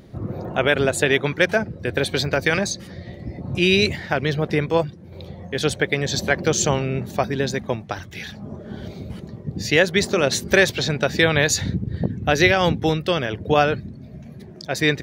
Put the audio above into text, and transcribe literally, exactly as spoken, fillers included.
a ver la serie completa de tres presentaciones y al mismo tiempo esos pequeños extractos son fáciles de compartir. Si has visto las tres presentaciones, has llegado a un punto en el cual has identificado